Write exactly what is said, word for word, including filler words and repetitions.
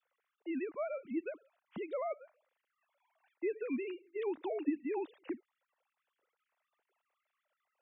e levar a vida regrada. E também é o dom de Deus que